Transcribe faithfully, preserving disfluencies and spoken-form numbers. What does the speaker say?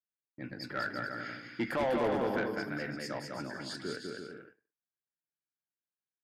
in his garden. He called over the fifth and made himself understood.